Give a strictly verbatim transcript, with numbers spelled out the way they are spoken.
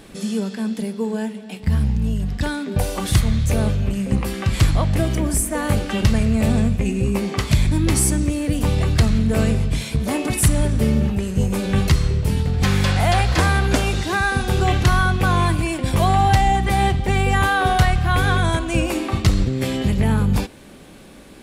Dio kam treguar, e kam një këngë o shumë të mirë, o produsaj për me një dirë, më së miri e këndoj dhe për cëllin mirë. E kam një këngë o pa mahir, o edhe peja o e kam një në ramë.